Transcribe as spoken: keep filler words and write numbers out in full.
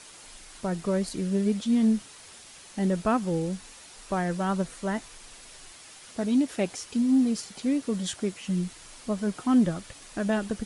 by gross irreligion, and above all, by a rather flat, but in effect stingingly satirical description of her conduct about the